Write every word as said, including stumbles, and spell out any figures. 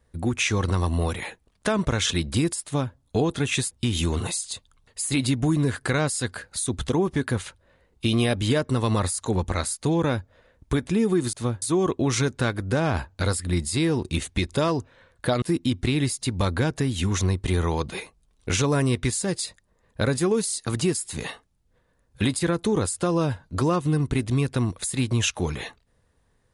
берегу Черного моря. Там прошли детство, отрочество и юность. Среди буйных красок субтропиков и необъятного морского простора пытливый взор уже тогда разглядел и впитал концы и прелести богатой южной природы. Желание писать родилось в детстве. Литература стала главным предметом в средней школе.